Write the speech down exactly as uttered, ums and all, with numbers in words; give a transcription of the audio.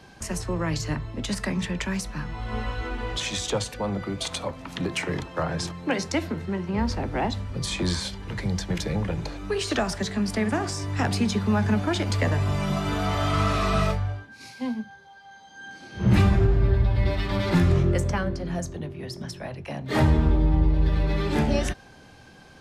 Successful writer, but just going through a dry spell. She's just won the group's top literary prize. Well, it's different from anything else I've read. But she's looking to move to England. We should ask her to come stay with us. Perhaps you two can work on a project together. This talented husband of yours must write again. He's